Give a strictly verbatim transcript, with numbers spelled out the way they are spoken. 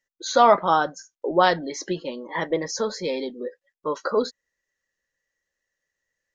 Sauropods, widely speaking, have been associated with both coastal